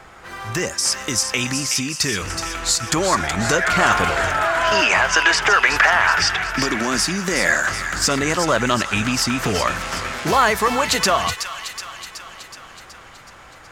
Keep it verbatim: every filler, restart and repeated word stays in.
This is A B C two, storming the Capitol. He has a disturbing past. But was he there? Sunday at eleven on A B C four. Live from Wichita.